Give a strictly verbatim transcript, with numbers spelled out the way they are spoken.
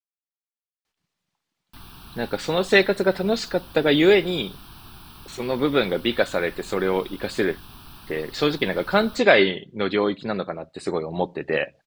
なんかその生活が楽しかったがゆえに、その部分が美化されてそれを活かせるって、正直なんか勘違いの領域なのかなってすごい思ってて、